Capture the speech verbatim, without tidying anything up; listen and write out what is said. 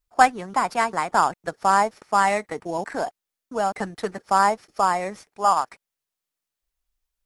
欢迎大家来到 The Five Fire 的博客。Welcome to the Five Fires blog.